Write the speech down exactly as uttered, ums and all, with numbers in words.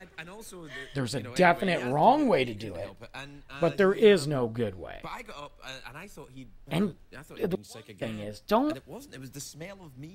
And also, the, there's a you know, definite anyway, wrong way to do it, it. And, and but there is no good way. But I got up and I thought he. And I thought the thing is, don't. And it wasn't. It was the smell of meat.